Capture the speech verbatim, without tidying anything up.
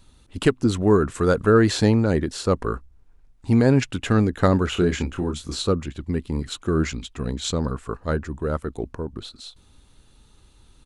He kept his word, for that very same night at supper, he managed to turn the conversation towards the subject of making excursions during summer for hydrographical purposes.